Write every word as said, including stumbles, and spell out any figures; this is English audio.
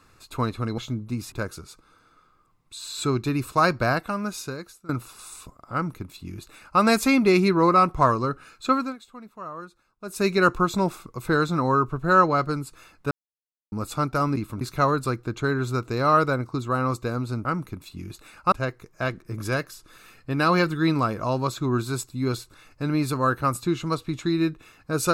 twenty twenty, Washington, D C, Texas. So did he fly back on the sixth? Then f- I'm confused. On that same day, he rode on Parler. So over the next twenty-four hours, let's say get our personal f- affairs in order, prepare our weapons, then let's hunt down the from these cowards like the traitors that they are. That includes rhinos, Dems, and I'm confused. Tech ag- execs. And now we have the green light. All of us who resist the U S enemies of our Constitution must be treated as such.